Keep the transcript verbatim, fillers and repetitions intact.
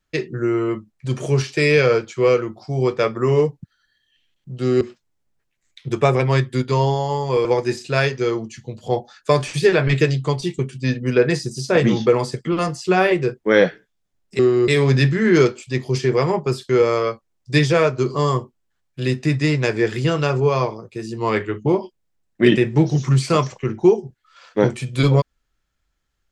le, de projeter, euh, tu vois, le cours au tableau, de de pas vraiment être dedans, euh, avoir des slides euh, où tu comprends. Enfin, tu sais, la mécanique quantique au tout début de l'année, c'était ça. Ils nous Oui, balançaient plein de slides. ouais, Et, et au début, euh, tu décrochais vraiment parce que euh, déjà, de un, les T D n'avaient rien à voir quasiment avec le cours, étaient oui, beaucoup plus simples que le cours. Donc, ouais, tu te demandes